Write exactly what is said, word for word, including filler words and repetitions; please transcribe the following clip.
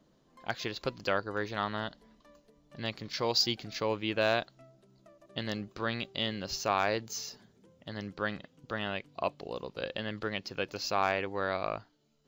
Actually, just put the darker version on that. And then Control C, Control V that. And then bring in the sides. And then bring bring it like up a little bit. And then bring it to like the side where uh